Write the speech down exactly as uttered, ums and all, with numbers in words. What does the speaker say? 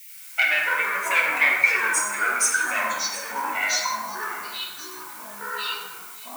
And then in the second game, it was